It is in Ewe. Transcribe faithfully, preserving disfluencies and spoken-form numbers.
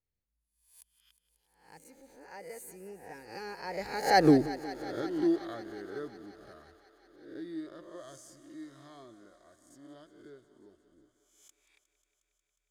Aɖe si ŋu gbã gã aɖe xaxa ɖo. Edo aɖe ɖe gota eye eƒe asike hã le ati la te lɔƒo.